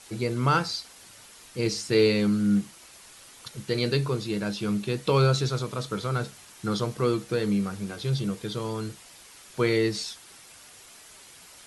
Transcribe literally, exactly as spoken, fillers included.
alguien más, este, mm, teniendo en consideración que todas esas otras personas no son producto de mi imaginación, sino que son, pues,